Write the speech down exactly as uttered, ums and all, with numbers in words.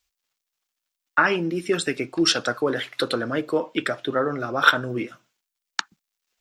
Hay indicios de que Kush atacó el Egipto ptolemaico y capturaron la Baja Nubia.